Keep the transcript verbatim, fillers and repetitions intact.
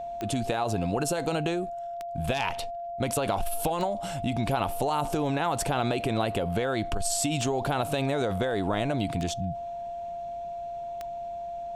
the two thousand. And what is that going to do? That makes like a funnel. You can kind of fly through them now. It's kind of making like a very procedural kind of thing there. They're very random. You can just